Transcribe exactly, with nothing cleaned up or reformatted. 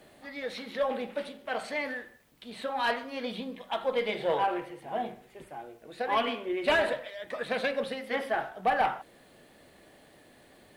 C'est-à-dire, si ce sont des petites parcelles qui sont alignées les unes à côté des autres. Ah oui, c'est ça. Ouais. C'est ça, oui. Vous savez, en ligne, les tiens, ça, ça serait comme c'est. C'est ça. Voilà.